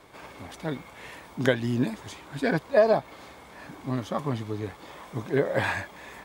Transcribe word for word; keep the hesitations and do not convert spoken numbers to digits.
Basta galline, così. Era, era, non lo so come si può dire,